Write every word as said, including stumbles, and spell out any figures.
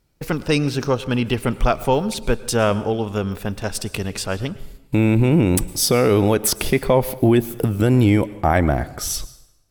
Different things across many different platforms, but um, all of them fantastic and exciting. Mm-hmm. So let's kick off with the new iMacs.